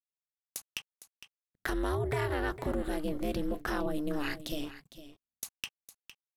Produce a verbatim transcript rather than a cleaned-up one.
Kamau ndagaga kũruga gĩtheri mũkawa-inĩ wake.